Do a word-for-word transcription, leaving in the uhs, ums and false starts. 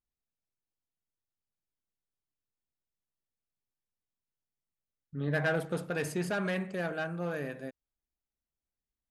Mira, Carlos, pues precisamente hablando de, de